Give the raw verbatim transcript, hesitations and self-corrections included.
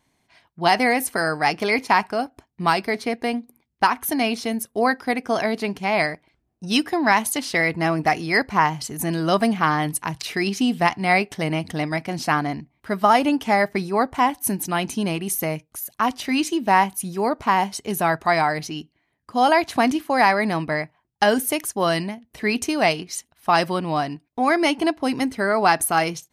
Whether it's for a regular checkup, microchipping, vaccinations, or critical urgent care, you can rest assured knowing that your pet is in loving hands at Treaty Veterinary Clinic Limerick and Shannon, providing care for your pet since nineteen eighty-six. At Treaty Vets, your pet is our priority. Call our twenty-four hour number oh six one, three two eight, five one one or make an appointment through our website